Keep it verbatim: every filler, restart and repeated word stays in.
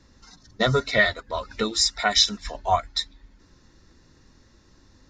Never cared about those passion for art.